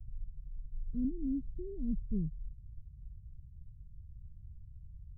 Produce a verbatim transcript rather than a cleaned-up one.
আমি নিশ্চয়ই আসবো।